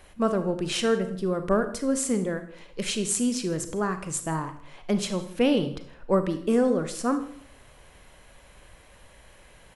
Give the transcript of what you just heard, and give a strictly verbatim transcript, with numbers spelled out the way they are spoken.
Mother will be sure that you are burnt to a cinder if she sees you as black as that, and she'll faint or be ill or some